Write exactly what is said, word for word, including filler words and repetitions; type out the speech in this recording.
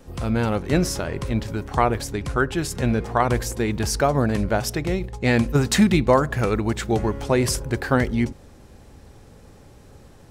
amount of insight into the products they purchase and the products they discover and investigate. And the two D barcode, which will replace the current U